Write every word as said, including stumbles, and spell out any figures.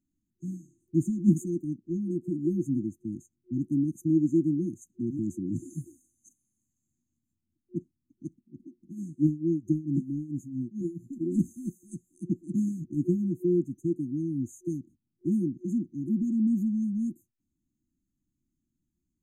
You feel like I've already put years into this place. What if the next move is even worse? More constantly. You're really down in the mountains here. I can't afford to take a wrong step. And isn't everybody miserable at work?